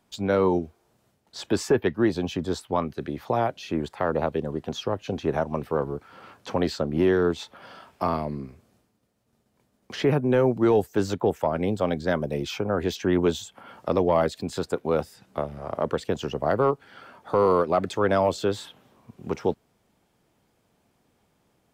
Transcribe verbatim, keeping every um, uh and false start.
no specific reason. She just wanted to be flat. She was tired of having a reconstruction. She had had one for over twenty some years. Um, she had no real physical findings on examination. Her history was otherwise consistent with uh, a breast cancer survivor. Her laboratory analysis, which will